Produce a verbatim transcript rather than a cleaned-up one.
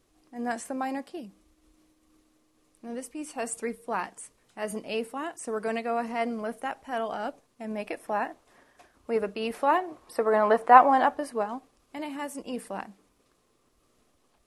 and that's the minor key. Now this piece has three flats. It has an A flat, so we're going to go ahead and lift that pedal up and make it flat. We have a B flat, so we're going to lift that one up as well, and it has an E flat.